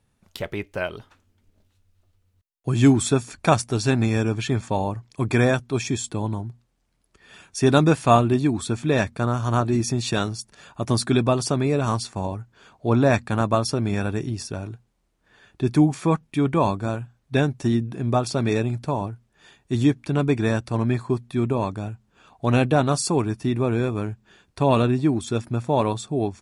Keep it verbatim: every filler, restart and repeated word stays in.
Kapitel. Och Josef kastade sig ner över sin far och grät och kysste honom. Sedan befallde Josef läkarna han hade i sin tjänst att de skulle balsamera hans far, och läkarna balsamerade Israel. Det tog fyrtio dagar, den tid en balsamering tar. Egypterna begrät honom i sjuttio dagar, och när denna sorgetid var över talade Josef med faraos hov